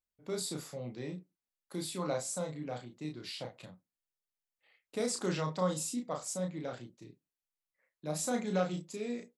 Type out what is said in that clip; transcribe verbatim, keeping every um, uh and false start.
peut se fonder que sur la singularité de chacun. Qu'est-ce que j'entends ici par singularité? La singularité